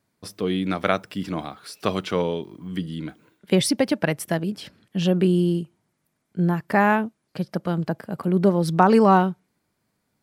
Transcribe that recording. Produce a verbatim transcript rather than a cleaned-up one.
stojí na vratkých nohách z toho, čo vidíme. Vieš si, Peťo, predstaviť, že by NAKA, keď to poviem tak ako ľudovo, zbalila